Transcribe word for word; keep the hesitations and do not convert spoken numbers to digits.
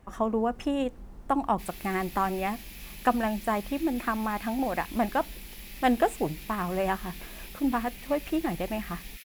เขารู้ว่าพี่ต้องออกจากงานตอนนี้กำลังใจที่มันทำมาทั้งหมดอ่ะมันก็มันก็สูญเปล่าเลยอะค่ะคุณบาสช่วยพี่หน่อยได้ไหมคะ